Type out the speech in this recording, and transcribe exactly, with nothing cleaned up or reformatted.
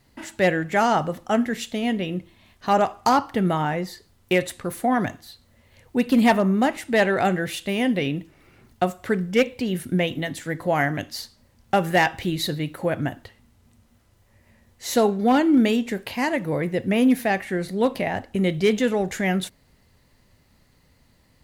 much better job of understanding how to optimize its performance. We can have a much better understanding of predictive maintenance requirements of that piece of equipment. So one major category that manufacturers look at in a digital transformation